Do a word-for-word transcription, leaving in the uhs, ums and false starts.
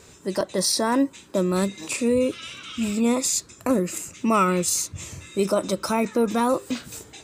We got the Sun, the Mercury, Venus, Earth, Mars. We got the Kuiper Belt,